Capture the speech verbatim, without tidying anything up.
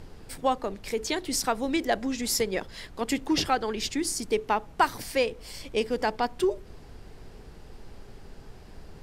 Froid comme chrétien, tu seras vomi de la bouche du Seigneur. Quand tu te coucheras dans l'Ichthus, si tu n'es pas parfait et que tu n'as pas tout,